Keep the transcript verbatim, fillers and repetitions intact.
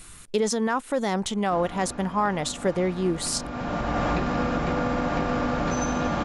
It is enough for them to know it has been harnessed for their use.